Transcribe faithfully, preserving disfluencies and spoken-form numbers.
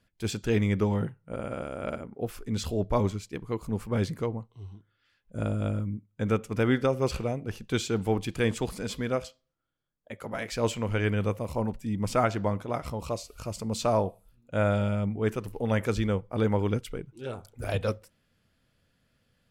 tussen trainingen door. Uh, of in de schoolpauzes. Die heb ik ook genoeg voorbij zien komen. Mm-hmm. Um, en dat, wat hebben jullie dat wel eens gedaan? Dat je tussen bijvoorbeeld je traint 's ochtends en 's middags. Ik kan me eigenlijk zelfs nog herinneren dat dan gewoon op die massagebanken lagen gewoon gast, gasten massaal. Um, hoe heet dat op online casino? Alleen maar roulette spelen. Ja, nee, dat...